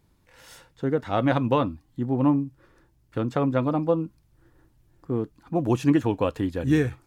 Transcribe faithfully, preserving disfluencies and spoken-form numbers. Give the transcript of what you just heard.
저희가 다음에 한번 이 부분은 변창흠 장관 한번 그 한번 모시는 게 좋을 것 같아요, 이 자리에. 예.